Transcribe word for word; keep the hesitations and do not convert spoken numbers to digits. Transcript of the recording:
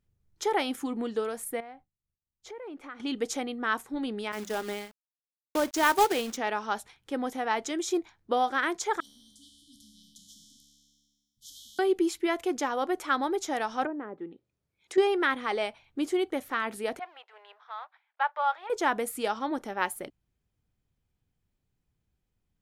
چرا این فرمول درسته؟ چرا این تحلیل به چنین مفهومی می انجامه؟ با جواب این چرا هاست که متوجه میشین واقعا چقدر گاهی پیش بیاد که جواب تمام چراها رو ندونید. توی این مرحله میتونید به فرضیات میدونیم ها و باقی جعبه سیاه ها متوسل.